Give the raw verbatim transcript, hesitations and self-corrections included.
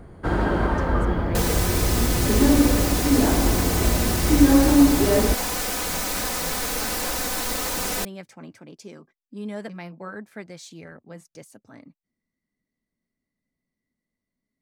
Beginning of twenty twenty-two, you know that my word for this year was discipline.